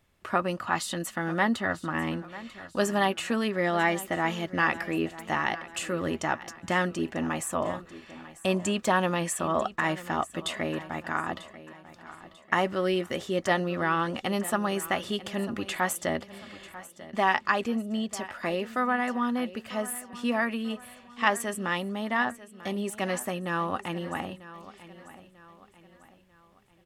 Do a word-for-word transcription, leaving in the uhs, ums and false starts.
probing questions from a mentor of mine was when I truly realized that I had not grieved that truly depth, down deep in my soul. And deep down in my soul, I felt betrayed by God. I believed that he had done me wrong, and in some ways that he couldn't be trusted, that I didn't need to pray for what I wanted because he already has his mind made up, and he's going to say no anyway.